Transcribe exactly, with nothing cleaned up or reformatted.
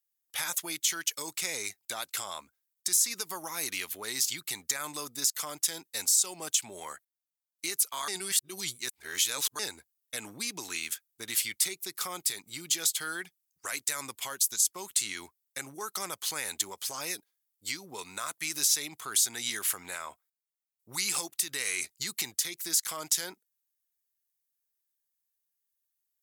pathway church o k dot com to see the variety of ways you can download this content and so much more. It's our and we believe that if you take the content you just heard, write down the parts that spoke to you, and work on a plan to apply it, you will not be the same person a year from now. We hope today you can take this content